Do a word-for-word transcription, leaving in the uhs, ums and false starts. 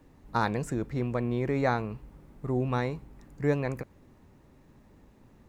อ่านหนังสือพิมพ์วันนี้หรือยังรู้ไหมเรื่องนั้น